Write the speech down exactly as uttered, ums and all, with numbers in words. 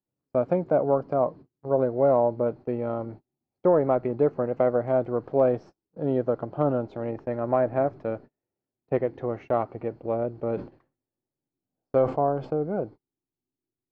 So I think that worked out really well, but the um, story might be different if I ever had to replace any of the components or anything. I might have to take it to a shop to get bled, but so far so good.